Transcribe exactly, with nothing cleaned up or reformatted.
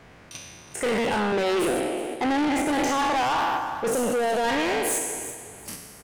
It's going to be amazing. And then I'm just going to top it off with some grilled onions.